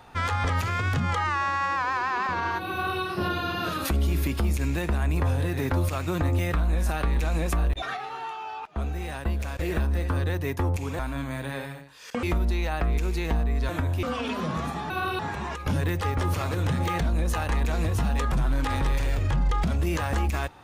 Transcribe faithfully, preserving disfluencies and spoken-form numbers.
फीकी फीकी जिंदगानी भर दे तू फागुन के रंग सारे रंग सारे अंधियारी कारी रातें कर दे तू पुरान मेरे युजे यारी युजे यारी जम की भर दे तू फागुन के रंग सारे रंग सारे प्राण मेरे अंधियारी कारी